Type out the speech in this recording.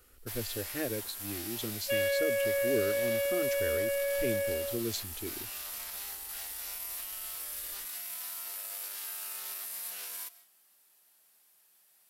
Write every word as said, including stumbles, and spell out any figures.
Professor Haddock's views on the same subject were, on the contrary, painful to listen to.